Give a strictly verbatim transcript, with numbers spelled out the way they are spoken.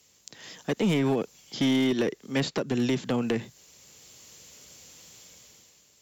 I think he wa- he like messed up the lift down there.